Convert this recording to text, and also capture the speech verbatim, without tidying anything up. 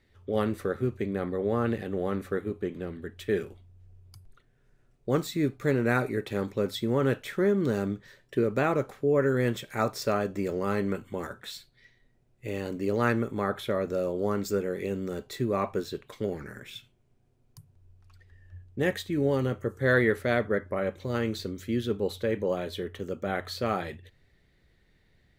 one for hooping number one and one for hooping number two. Once you've printed out your templates, you want to trim them to about a quarter inch outside the alignment marks. And the alignment marks are the ones that are in the two opposite corners. Next, you want to prepare your fabric by applying some fusible stabilizer to the back side.